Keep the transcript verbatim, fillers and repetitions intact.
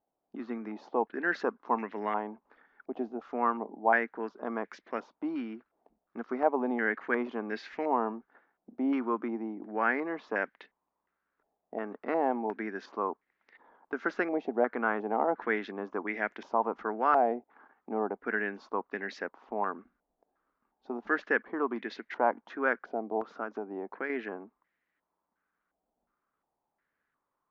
using the sloped intercept form of a line, which is the form y equals mx plus b. And if we have a linear equation in this form, b will be the y-intercept and m will be the slope. The first thing we should recognize in our equation is that we have to solve it for y in order to put it in sloped intercept form. So the first step here will be to subtract two x on both sides of the equation.